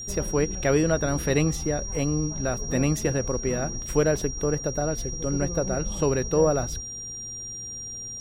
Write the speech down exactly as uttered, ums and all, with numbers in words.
fue que ha habido una transferencia en las tenencias de propiedad fuera del sector estatal al sector no estatal, sobre todo a las